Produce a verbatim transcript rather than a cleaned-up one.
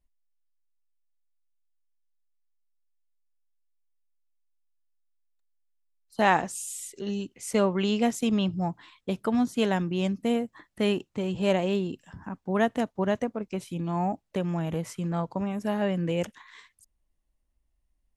O sea, s- y se obliga a sí mismo. Es como si el ambiente te, te dijera, hey, apúrate, apúrate, porque si no te mueres, si no comienzas a vender.